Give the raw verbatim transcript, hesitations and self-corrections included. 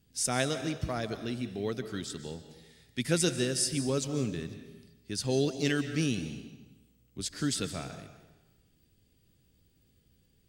Silently, privately, he bore the crucible. Because of this, he was wounded. His whole inner being was crucified.